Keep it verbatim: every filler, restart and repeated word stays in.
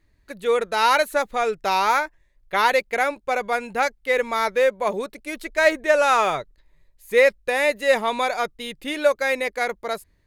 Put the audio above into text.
जोरदार सफलता कार्यक्रम प्रबंधक केर मादे बहुत किछु कहि देलक से तेँ जे हमर अतिथि लोकनि एकर प्रशंसा।